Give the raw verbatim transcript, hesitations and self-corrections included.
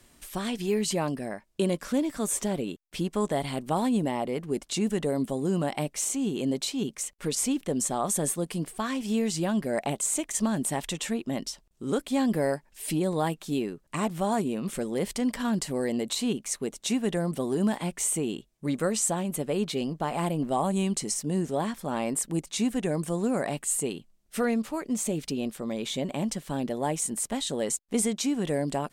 Five years younger. In a clinical study, people that had volume added with Juvederm Voluma X C in the cheeks perceived themselves as looking five years younger at six months after treatment. Look younger, feel like you. Add volume for lift and contour in the cheeks with Juvederm Voluma X C. Reverse signs of aging by adding volume to smooth laugh lines with Juvederm Volure X C. For important safety information and to find a licensed specialist, visit Juvederm dot